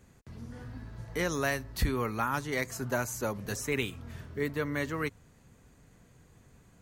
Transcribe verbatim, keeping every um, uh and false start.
It led to a large exodus of the city, with the majority